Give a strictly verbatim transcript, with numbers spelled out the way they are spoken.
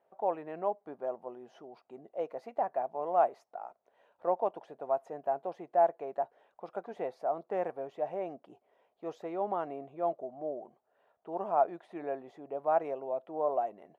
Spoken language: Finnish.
pakollinen oppivelvollisuuskin, eikä sitäkään voi laistaa. Rokotukset ovat sentään tosi tärkeitä, koska kyseessä on terveys ja henki, jos ei oma, niin jonkun muun. Turhaa yksilöllisyyden varjelua tuollainen.